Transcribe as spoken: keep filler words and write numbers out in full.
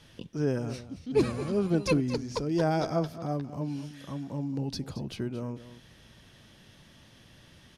Yeah, yeah, it would have been too easy. So yeah, I've, I'm, I'm, I'm, I'm multicultural. Um,